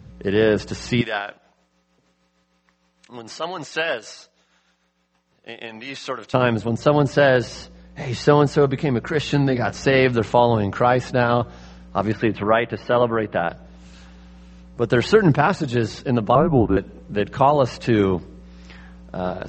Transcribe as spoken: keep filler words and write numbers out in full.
it is to see that when someone says, in these sort of times, when someone says, hey, so-and-so became a Christian, they got saved, they're following Christ now, obviously it's right to celebrate that. But there are certain passages in the Bible that, that call us to uh,